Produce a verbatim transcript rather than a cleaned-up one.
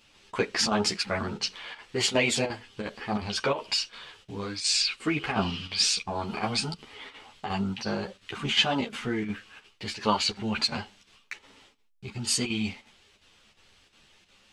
quick science experiment. This laser that Hannah has got was three pounds on Amazon, and uh, if we shine it through just a glass of water, you can see